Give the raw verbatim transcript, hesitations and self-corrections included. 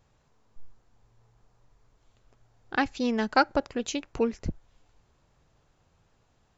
афина как подключить пульт